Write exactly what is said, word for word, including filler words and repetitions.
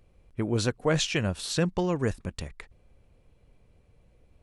It was a question of simple arithmetic.